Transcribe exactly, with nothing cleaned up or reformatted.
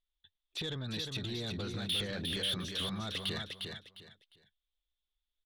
Термин истерия обозначает бешенство матки.